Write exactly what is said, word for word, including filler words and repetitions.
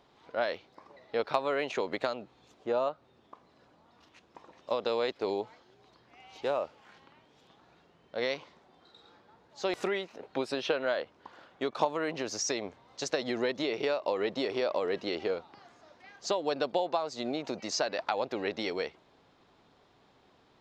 right, your cover range will become here all the way to here. Okay, so three position, right, your cover range is the same, just that you radiate here or radiate here or radiate here. So when the ball bounces, you need to decide that I want to radiate away.